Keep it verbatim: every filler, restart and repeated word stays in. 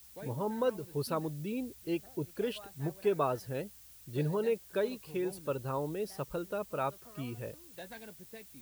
मोहम्मद हुसामुद्दीन एक उत्कृष्ट मुक्केबाज हैं जिन्होंने कई खेल स्पर्धाओं में सफलता प्राप्त की है।